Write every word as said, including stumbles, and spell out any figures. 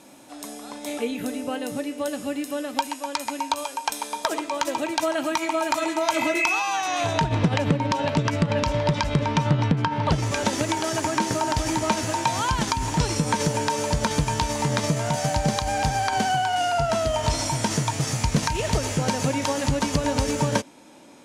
এই হরি বল হরি বল হরি বল হরি বল হরি বল হরি বল হরি বল হরি বল হরি বল হরি বল হরি বল হরি বল